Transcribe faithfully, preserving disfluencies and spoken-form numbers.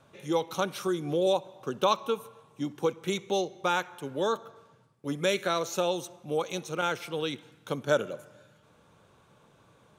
your country more productive. You put people back to work. We make ourselves more internationally competitive.